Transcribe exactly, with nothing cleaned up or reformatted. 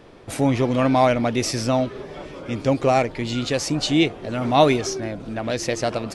Foi um jogo normal, era uma decisão, então claro que a gente ia sentir, é normal isso, né? Ainda mais o C S A estava